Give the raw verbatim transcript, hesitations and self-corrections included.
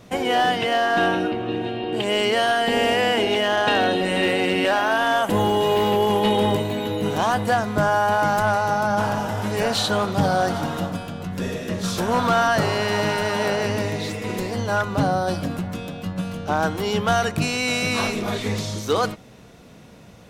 Yeah, yeah, hey, yeah, hey, yeah, hey, yeah, oh, Adama, Eshomayim, Umaesh, Lilamayim, Ani margish, Zot